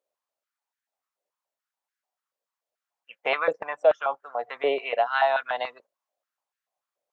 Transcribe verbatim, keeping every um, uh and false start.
table tennis का शौक तो मुझे भी रहा है और मैंने